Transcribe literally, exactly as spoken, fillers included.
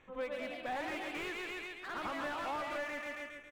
रुपए की पहली किस्त हमने ऑलरेडी